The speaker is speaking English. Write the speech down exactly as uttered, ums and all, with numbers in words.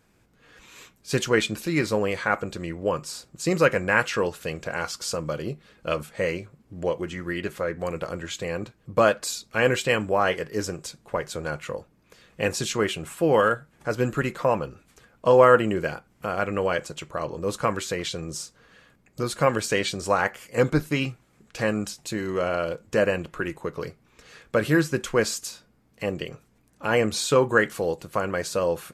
Situation three has only happened to me once. It seems like a natural thing to ask somebody of, hey, what would you read if I wanted to understand? But I understand why it isn't quite so natural. And situation four has been pretty common. Oh, I already knew that. Uh, I don't know why it's such a problem. Those conversations, those conversations lack empathy, tend to uh, dead end pretty quickly. But here's the twist ending. I am so grateful to find myself